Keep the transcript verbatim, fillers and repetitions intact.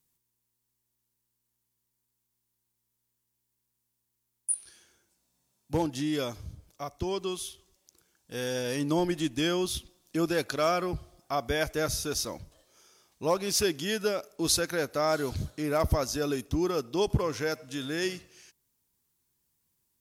Bom dia a todos. É, em nome de Deus, eu declaro aberta essa sessão. Logo em seguida, o secretário irá fazer a leitura do projeto de lei